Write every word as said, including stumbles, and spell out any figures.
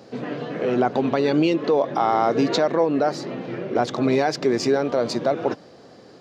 el acompañamiento a dichas rondas, las comunidades que decidan transitar por